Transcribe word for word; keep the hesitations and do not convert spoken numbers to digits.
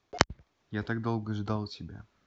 я так долго ждал тебя